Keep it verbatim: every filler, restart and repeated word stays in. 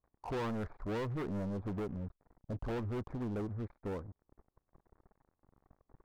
coroner swore her in as a witness and told her to relate her story.